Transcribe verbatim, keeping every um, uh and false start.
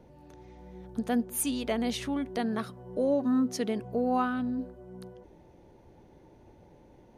Und dann zieh deine Schultern nach oben zu den Ohren.